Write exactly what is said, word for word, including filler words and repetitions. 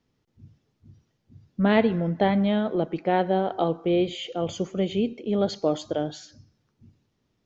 Mar i muntanya, la picada, el peix, el sofregit i les postres.